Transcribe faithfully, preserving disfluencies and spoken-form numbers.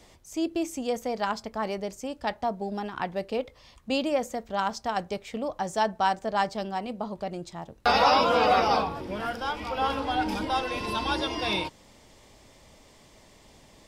సిపిసిఎస్ఐ రాష్ట్ర కార్యదర్శి కట్టా Bhumana advocate, BDSF రాష్ట్ర అధ్యక్షులు ఆజాద్ భారత రాజ్యాంగాన్ని బహుకరించారు.